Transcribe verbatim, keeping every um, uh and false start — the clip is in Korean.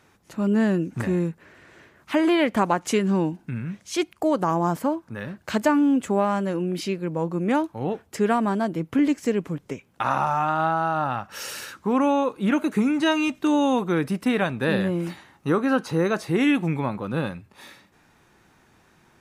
저는 네. 그 할 일을 다 마친 후 음. 씻고 나와서 네. 가장 좋아하는 음식을 먹으며 오. 드라마나 넷플릭스를 볼 때. 아, 그로 이렇게 굉장히 또 그 디테일한데 네. 여기서 제가 제일 궁금한 거는